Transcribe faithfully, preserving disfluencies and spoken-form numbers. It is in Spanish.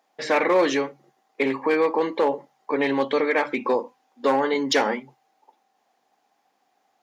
desarrollo, el juego contó con el motor gráfico Dawn Engine.